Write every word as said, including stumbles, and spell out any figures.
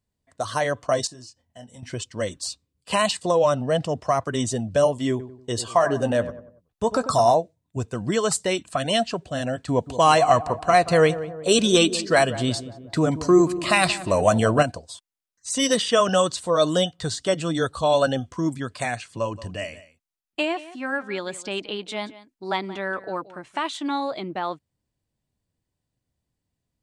the higher prices and interest rates. Cash flow on rental properties in Bellevue is harder than ever. Book a call with the Real Estate Financial Planner to apply our proprietary eighty-eight strategies to improve cash flow on your rentals. See the show notes for a link to schedule your call and improve your cash flow today. If you're a real estate agent, lender, or professional in Bellevue,